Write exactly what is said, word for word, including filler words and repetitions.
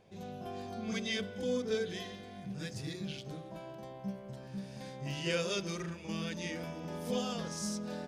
Мне подали надежду, я одурманил вас